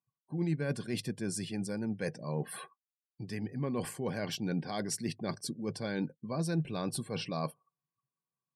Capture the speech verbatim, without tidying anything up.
Kunibert richtete sich in seinem Bett auf. Dem immer noch vorherrschenden Tageslicht nach zu urteilen, war sein Plan zu verschlafen.